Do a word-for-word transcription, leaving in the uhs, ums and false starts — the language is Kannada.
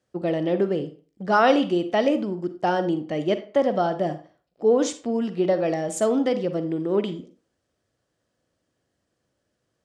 ಗಳ ನಡುವೆ ಗಾಳಿಗೆ ತಲೆದೂಗುತ್ತಾ ನಿಂತ ಎತ್ತರವಾದ ಕೋಷ್ಪೂಲ್ ಗಿಡಗಳ ಸೌಂದರ್ಯವನ್ನು ನೋಡಿ